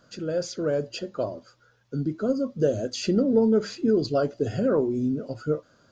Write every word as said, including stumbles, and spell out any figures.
She last read Chekhov, and because of that she no longer feels like the heroine of her